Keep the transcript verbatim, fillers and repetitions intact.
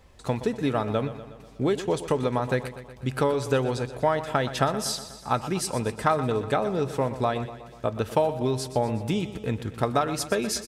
completely random, which was problematic because there was a quite high chance, at least on the Khalmyl Galmyl front line, that the fob will spawn deep into Kaldari space